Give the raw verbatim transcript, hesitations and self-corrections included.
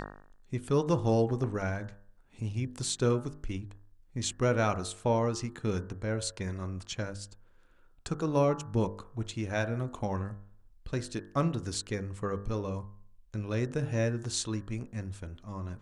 He filled the hole with a rag. He heaped the stove with peat. He spread out as far as he could the bearskin on the chest, took a large book which he had in a corner, placed it under the skin for a pillow, and laid the head of the sleeping infant on it.